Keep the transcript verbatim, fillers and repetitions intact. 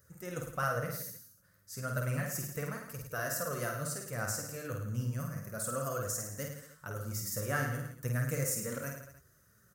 de los padres, sino también al sistema que está desarrollándose, que hace que los niños, en este caso los adolescentes, a los dieciséis años, tengan que decir el resto.